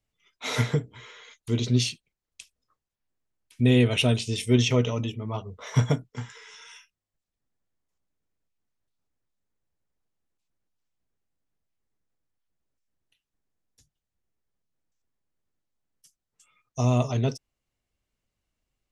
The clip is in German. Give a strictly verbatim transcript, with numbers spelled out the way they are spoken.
Würde ich nicht. Nee, wahrscheinlich nicht. Würde ich heute auch nicht mehr machen. Äh, ein, Nat-